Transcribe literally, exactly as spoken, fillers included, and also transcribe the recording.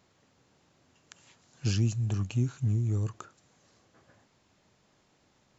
жизнь других нью йорк